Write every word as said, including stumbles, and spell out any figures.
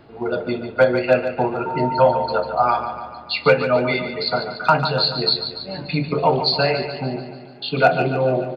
It would have been very helpful in terms of um, spreading awareness and consciousness to people outside who, so that they know